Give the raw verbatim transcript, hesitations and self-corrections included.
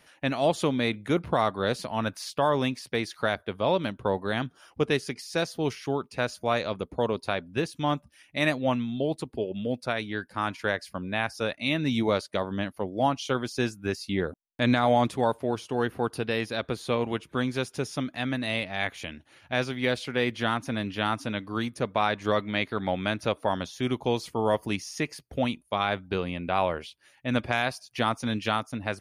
and also made good progress on its Starlink spacecraft development program with a successful short test flight of the prototype this month, and it won multiple multi-year contracts from NASA and the U S government for launch services this year. And now on to our fourth story for today's episode, which brings us to some M and A action. As of yesterday, Johnson and Johnson agreed to buy drug maker Momenta Pharmaceuticals for roughly six point five billion dollars. In the past, Johnson and Johnson has